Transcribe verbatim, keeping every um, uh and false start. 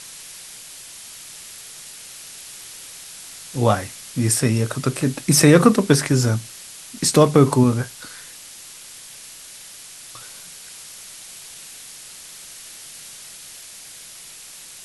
Uai, isso aí é que eu tô, que- isso aí é que eu tô pesquisando. Estou à procura.